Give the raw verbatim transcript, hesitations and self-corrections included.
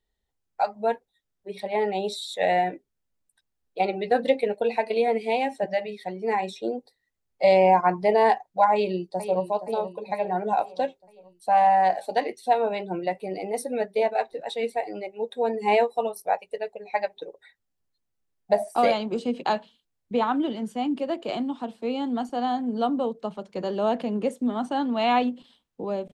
اكبر، بيخلينا نعيش آه، يعني بندرك ان كل حاجة ليها نهاية، فده بيخلينا عايشين آه، عندنا وعي لتصرفاتنا وكل حاجة بنعملها أكتر. ف... فده الاتفاق ما بينهم. لكن الناس المادية بقى بتبقى شايفة إن الموت هو النهاية وخلاص، بعد كده كل حاجة بتروح. بس اه يعني بيبقوا شايفين آه، بيعاملوا الإنسان كده كأنه حرفيا مثلا لمبة واتطفت كده، اللي هو كان جسم مثلا واعي و